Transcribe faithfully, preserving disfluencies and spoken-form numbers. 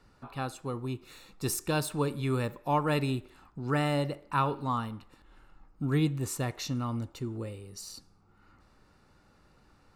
podcast where we discuss what you have already read outlined. Read the section on the two ways.